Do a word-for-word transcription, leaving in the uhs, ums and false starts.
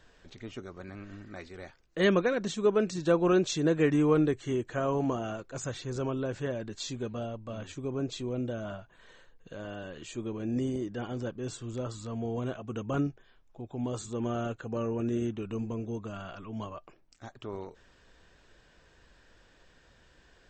cikin shugabannin Najeriya. Eh magana ta shugabanci jagoranci na gari wanda ke kawo ma kasashe zaman lafiya da ci gaba ba shugabanci wanda uh, shugabanni idan an zaɓe su za su zama wani abu daban ko kuma su zama kamar wani dodon bango ga al'umma ba. To